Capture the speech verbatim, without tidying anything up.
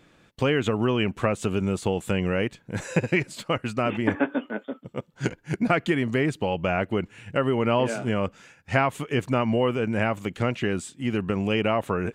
Players are really impressive in this whole thing, right? As far as not being, not getting baseball back when everyone else, yeah. you know, half, if not more than half of the country has either been laid off or